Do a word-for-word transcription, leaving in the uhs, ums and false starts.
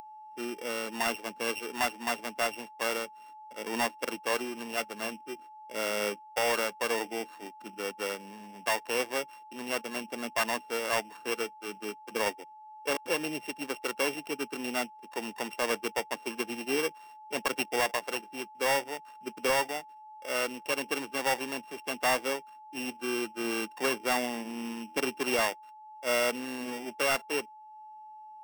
uh, mais, vantagem, mais, mais vantagens para uh, o nosso território, nomeadamente uh, para, para o Golfo de, de, de Alqueva e nomeadamente também para a nossa Albufeira de, de Pedrógão. É, é uma iniciativa estratégica determinante, como, como estava a dizer, para o Concelho da Vidigueira, em particular para a freguesia de Pedrógão, de Pedrógão uh, quer em termos de desenvolvimento sustentável e de, de coesão territorial. Um, o P A P